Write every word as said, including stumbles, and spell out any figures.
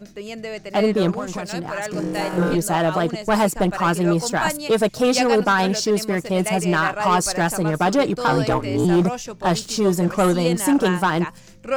I think the important question to ask is what you said of like what has been causing me stress. If occasionally buying shoes for your kids has not caused stress in your budget, you probably don't need a shoes and clothing sinking fund.